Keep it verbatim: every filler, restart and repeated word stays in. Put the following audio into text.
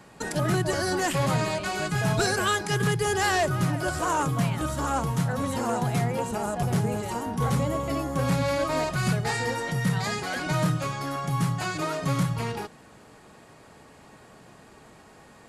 Urban and rural areas of the southern region are benefiting from improvement of services in health, education.